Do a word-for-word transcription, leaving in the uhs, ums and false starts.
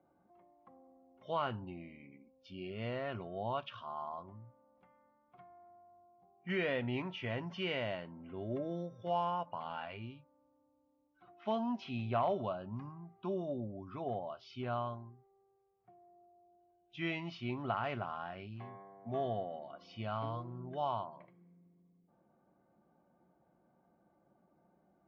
浣女结罗裳，月明泉见芦花白。风起遥闻杜若香，君行来来莫相忘。